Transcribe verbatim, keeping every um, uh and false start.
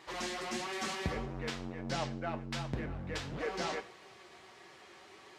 Get, get, get up, up, up, get, get, get up.